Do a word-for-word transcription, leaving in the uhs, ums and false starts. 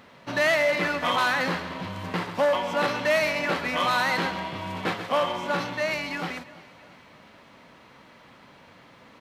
Someday you'll be mine. Hope someday you'll be mine. Hope someday.